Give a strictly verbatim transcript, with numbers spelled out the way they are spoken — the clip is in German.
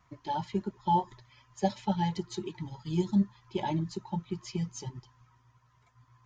und dafür gebraucht, Sachverhalte zu ignorieren, die einem zu kompliziert sind.